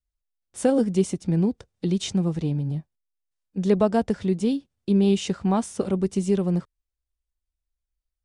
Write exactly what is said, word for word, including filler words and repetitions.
Целых десять минут личного времени. Для богатых людей, имеющих массу роботизированных